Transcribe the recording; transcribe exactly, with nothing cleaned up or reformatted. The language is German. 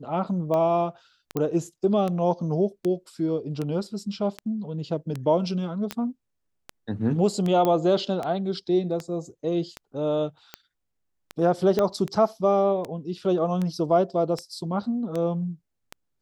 Aachen war oder ist immer noch ein Hochburg für Ingenieurswissenschaften und ich habe mit Bauingenieur angefangen. Mhm. Musste mir aber sehr schnell eingestehen, dass das echt äh, ja, vielleicht auch zu tough war und ich vielleicht auch noch nicht so weit war, das zu machen. Ähm,